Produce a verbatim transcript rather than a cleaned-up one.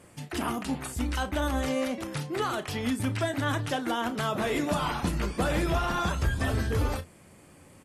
चाबुक सी अदाएं, ना चीज पे ना चलाना, भाई वाह भाई वाह।